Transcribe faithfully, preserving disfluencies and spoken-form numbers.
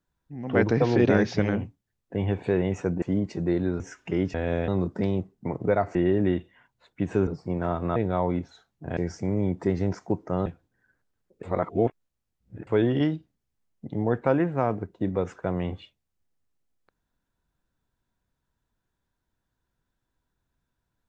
Uma Tudo baita que é lugar referência, né? tem, tem referência de fit deles, skate, é, mano, tem grafite dele, as pistas assim, na, na legal isso. É, assim, tem gente escutando. Falar, "Pô, foi imortalizado aqui, basicamente."